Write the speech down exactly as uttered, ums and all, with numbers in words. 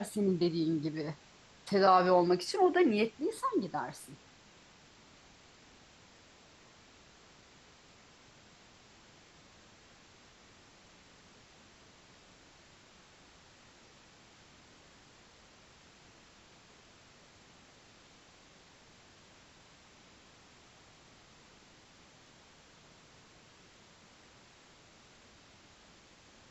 senin dediğin gibi tedavi olmak için. O da niyetliysen gidersin.